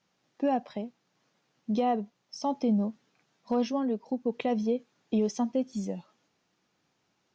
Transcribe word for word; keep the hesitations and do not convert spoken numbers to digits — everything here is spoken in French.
Peu après, Gabe Centeno rejoint le groupe aux claviers et au synthétiseur.